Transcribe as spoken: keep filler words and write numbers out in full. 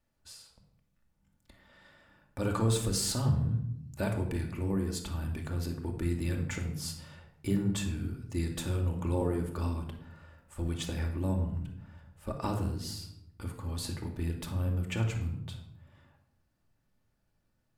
But of course, for some, that will be a glorious time, because it will be the entrance into the eternal glory of God for which they have longed. For others, of course, it will be a time of judgment.